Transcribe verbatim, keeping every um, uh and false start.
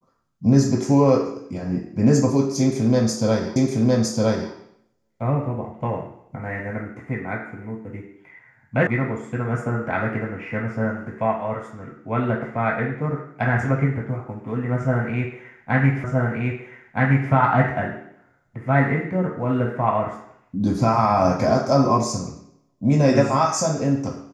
نسبة فوق، يعني بنسبة فوق تسعين في المية مستريح، تسعين في المية مستريح. اه طبعا طبعا، انا يعني انا متفق معاك في النقطه دي. بس جينا بصينا مثلا، تعالى كده مشيها مثلا دفاع ارسنال ولا دفاع انتر، انا هسيبك انت تحكم تقول لي مثلا ايه، انهي مثلا ايه، انهي دفاع اتقل، دفاع الانتر ولا دفاع ارسنال؟ دفاع كأتقل أرسنال. مين بز... هيدافع أحسن؟ إنتر.